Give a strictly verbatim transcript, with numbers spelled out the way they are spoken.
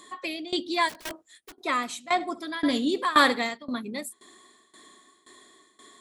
पे नहीं किया तो, तो कैशबैक उतना नहीं बाहर गया तो माइनस